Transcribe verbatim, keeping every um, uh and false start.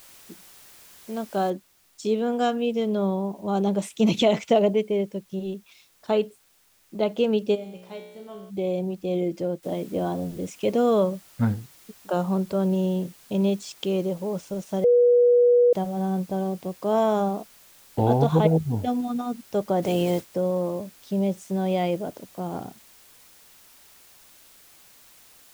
なんか自分が見るのはなんか好きなキャラクターが出てるとき、かいつだけ見て、かいつまんで見てる状態ではあるんですけど、はい。なんか本当に エヌエイチケー で放送された玉乱太郎とか、あと、流行おったものとかで言うと、鬼滅の刃とか、